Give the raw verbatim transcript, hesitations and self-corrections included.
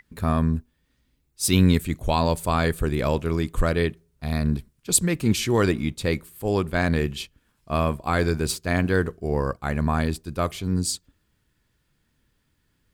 income, seeing if you qualify for the elderly credit, and just making sure that you take full advantage of either the standard or itemized deductions.